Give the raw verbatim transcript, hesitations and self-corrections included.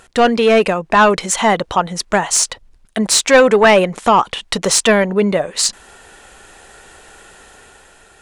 Don Diego bowed his head upon his breast, and strode away in thought to the stern windows.